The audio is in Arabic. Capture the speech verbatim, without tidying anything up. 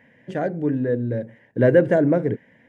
مش عاجبه ال- ال- الاداء بتاع المغرب.